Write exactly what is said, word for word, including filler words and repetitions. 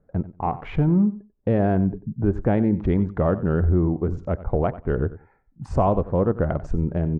an auction, and this guy named James Gardner, who was a collector, saw the photographs and, and